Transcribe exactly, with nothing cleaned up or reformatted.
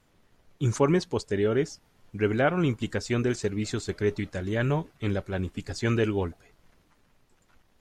Informes posteriores revelaron la implicación del servicio secreto italiano en la planificación del golpe.